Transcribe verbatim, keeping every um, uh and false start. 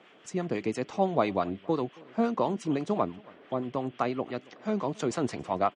資深隊記者湯慧雲報道香港佔領中環運動第六日香港最新情況㗎。